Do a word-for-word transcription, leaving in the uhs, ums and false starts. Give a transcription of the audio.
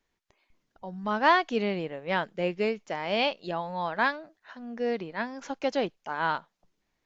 엄마가 길을 잃으면 네 글자에 영어랑 한글이랑 섞여져 있다.